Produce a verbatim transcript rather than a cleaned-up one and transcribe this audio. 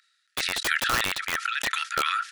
It is too tiny to be a political thought.